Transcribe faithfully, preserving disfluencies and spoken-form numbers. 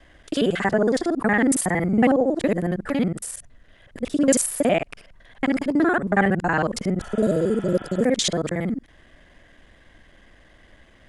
She had a little grandson no older than the prince, but he was sick and could not run about and play like other children.